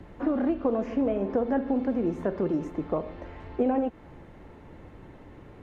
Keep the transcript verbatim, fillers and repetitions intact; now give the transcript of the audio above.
un riconoscimento dal punto di vista turistico. In ogni